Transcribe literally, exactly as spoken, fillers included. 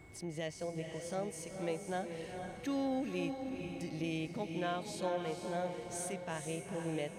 L'optimisation de l'écocentre, c'est que maintenant, tous les, les conteneurs sont maintenant séparés pour les mettre